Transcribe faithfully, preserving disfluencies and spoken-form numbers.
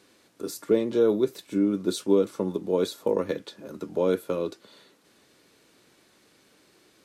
The stranger withdrew the sword from the boy's forehead, and the boy felt